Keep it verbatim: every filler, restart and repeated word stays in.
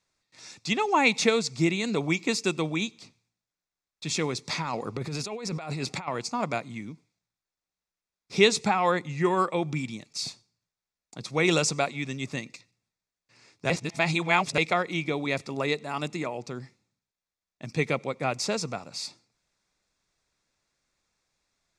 Do you know why he chose Gideon, the weakest of the weak? To show his power, because it's always about his power. It's not about you. His power, your obedience. It's way less about you than you think. That's the he wants to take our ego. We have to lay it down at the altar and pick up what God says about us.